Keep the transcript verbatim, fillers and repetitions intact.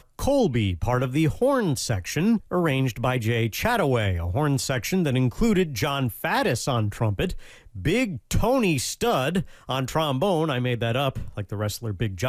Colby, part of the horn section, arranged by Jay Chataway, a horn section that included John Faddis on trumpet, Big Tony Studd on trombone, I made that up, like the wrestler Big John.